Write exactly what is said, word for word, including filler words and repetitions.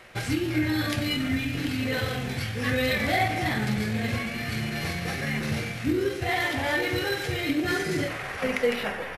Please stay shuffle.